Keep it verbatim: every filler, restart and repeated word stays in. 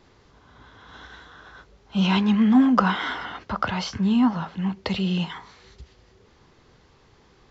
я немного покраснела внутри